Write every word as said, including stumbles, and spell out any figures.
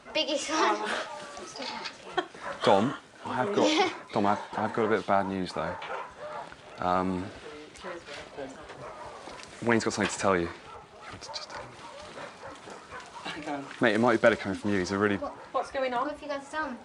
Biggest one. Dom, I have got, yeah. Dom, I've, I've got a bit of bad news though. Um, Wayne's got something to tell you. Just tell him. Mate, it might be better coming from you. He's a really... What, what's going on? What have you guys done?